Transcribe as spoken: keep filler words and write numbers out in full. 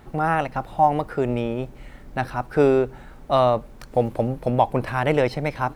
มากเลยครับห้องเมื่อคืนนี้นะครับคือเอ่อผมผมผมบอกคุณทาได้เลยใช่ไหมครับ